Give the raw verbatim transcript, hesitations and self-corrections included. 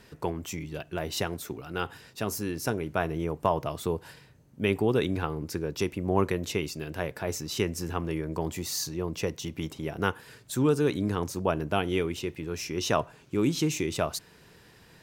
工具 来, 来相处了。那像是上个礼拜呢，也有报道说，美国的银行这个 J P Morgan Chase 呢，它也开始限制他们的员工去使用 ChatGPT 啊。那除了这个银行之外呢，当然也有一些，比如说学校，有一些学校。